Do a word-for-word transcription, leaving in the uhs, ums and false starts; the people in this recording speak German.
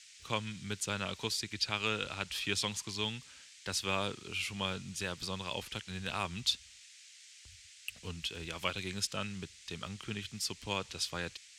gekommen mit seiner Akustikgitarre, hat vier Songs gesungen. Das war schon mal ein sehr besonderer Auftakt in den Abend. Und äh, ja, weiter ging es dann mit dem angekündigten Support. Das war ja